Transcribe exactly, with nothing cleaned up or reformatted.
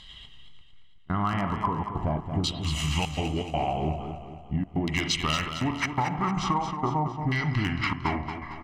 Now I have a quick thought. Wow. You really gets back with Trump himself on a campaign show.